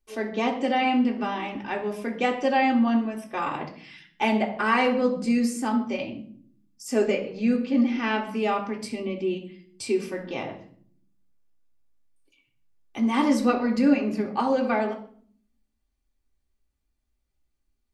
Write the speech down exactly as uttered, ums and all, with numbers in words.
forget that I am divine. I will forget that I am one with God, and I will do something so that you can have the opportunity to forgive. And that is what we're doing through all of our lives.